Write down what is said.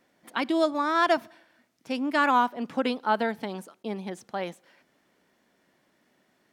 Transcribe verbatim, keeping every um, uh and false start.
I do a lot of taking God off and putting other things in his place.